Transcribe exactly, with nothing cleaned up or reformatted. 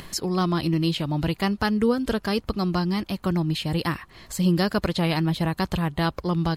Ulama Indonesia memberikan panduan terkait pengembangan ekonomi syariah, sehingga kepercayaan masyarakat terhadap lembaga